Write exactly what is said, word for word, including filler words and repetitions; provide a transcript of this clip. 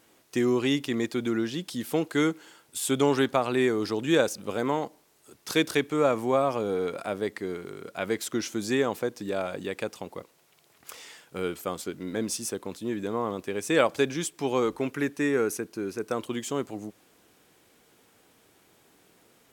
théoriques et méthodologiques qui font que ce dont je vais parler aujourd'hui a vraiment très très peu à voir euh, avec, euh, avec ce que je faisais en fait il y a, il y a quatre ans, quoi. Enfin, euh, même si ça continue évidemment à m'intéresser. Alors peut-être juste pour euh, compléter euh, cette, cette introduction et pour que vous